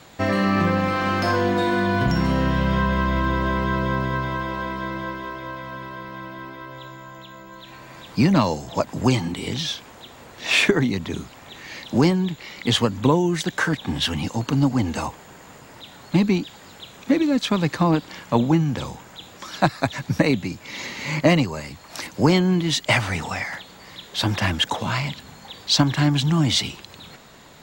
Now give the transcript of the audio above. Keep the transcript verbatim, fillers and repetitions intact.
You know what wind is. Sure you do. Wind is what blows the curtains when you open the window. Maybe, maybe that's why they call it a window. Maybe. Anyway, wind is everywhere. Sometimes quiet, sometimes noisy.